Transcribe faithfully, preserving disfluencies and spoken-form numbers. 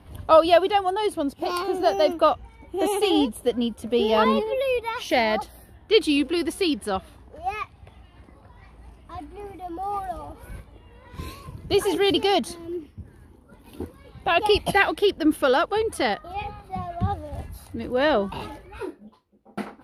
Oh yeah, we don't want those ones picked because look, they've got the seeds that need to be um, shared. Off. Did you? You blew the seeds off? Yeah. I blew them all off. This is I really good. Them. That'll yeah. keep that'll keep them full up, won't it? Yeah, I love it. It will.